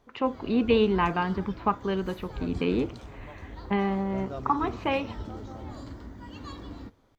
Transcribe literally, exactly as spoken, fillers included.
Çok iyi değiller bence. Mutfakları da çok iyi değil. Ee, ama şey